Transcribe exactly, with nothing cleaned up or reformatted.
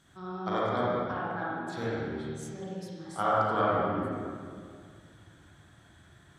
Alat-alat Serius? serius, Mas. alat kelamin begitu?